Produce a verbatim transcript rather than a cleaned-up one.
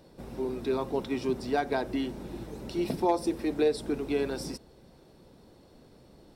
pour nous te rencontrer aujourd'hui à garder qui force et faiblesse que nous gagnons dans le système.